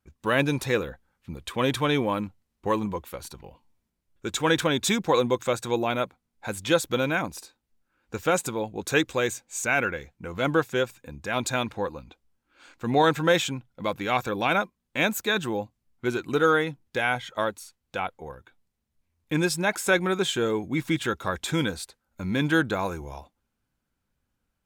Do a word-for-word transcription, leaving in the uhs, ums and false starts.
with Brandon Taylor from the twenty twenty-one Portland Book Festival. The twenty twenty-two Portland Book Festival lineup has just been announced. The festival will take place Saturday, November fifth in downtown Portland. For more information about the author lineup and schedule, visit literary dash arts dot org. In this next segment of the show, we feature cartoonist Aminder Dhaliwal.